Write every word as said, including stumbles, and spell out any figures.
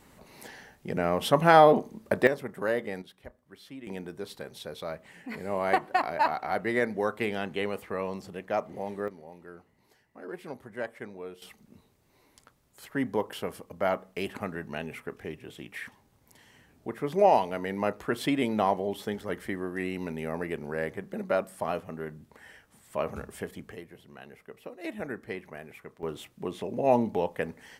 You know, somehow A Dance with Dragons kept receding into distance as I, you know, I, I, I began working on Game of Thrones, and it got longer and longer. My original projection was three books of about eight hundred manuscript pages each, which was long. I mean, my preceding novels, things like Fever Dream and The Armageddon Rag, had been about five hundred, five hundred fifty pages of manuscript. So an eight hundred page manuscript was, was a long book, and